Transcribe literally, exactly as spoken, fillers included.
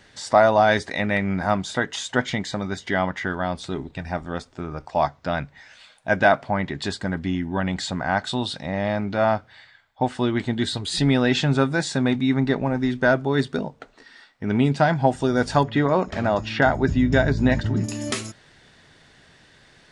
stylized, and then um, start stretching some of this geometry around so that we can have the rest of the clock done. At that point, it's just going to be running some axles, and uh, hopefully we can do some simulations of this and maybe even get one of these bad boys built. In the meantime, hopefully that's helped you out, and I'll chat with you guys next week.